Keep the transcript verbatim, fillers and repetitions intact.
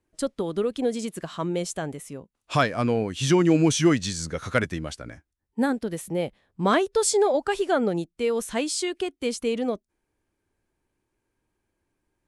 ちょっと驚きの事実が判明したんですよ。はい、あの非常に面白い事実が書かれていましたね。なんとですね、毎年の岡彼岸の日程を最終決定しているの